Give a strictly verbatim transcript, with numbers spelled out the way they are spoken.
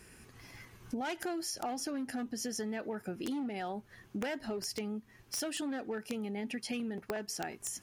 Lycos also encompasses a network of email, web hosting, social networking and entertainment websites.